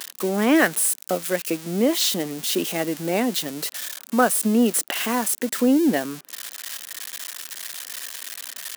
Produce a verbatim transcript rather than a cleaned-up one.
glance of recognition she had imagined must needs pass between them.